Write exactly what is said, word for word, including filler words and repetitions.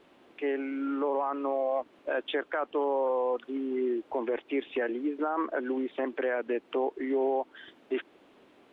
che loro hanno eh, cercato di convertirsi all'Islam. Lui sempre ha detto io